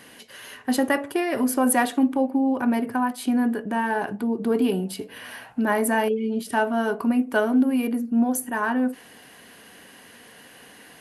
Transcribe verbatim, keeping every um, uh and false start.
Acho até porque o sul asiático é um pouco América Latina da, da- do, do Oriente. Mas aí a gente estava comentando e eles mostraram.